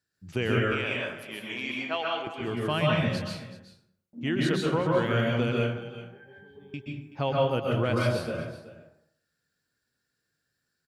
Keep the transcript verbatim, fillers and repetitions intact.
There again, if you need help with your finances, here's, here's a program that help address that.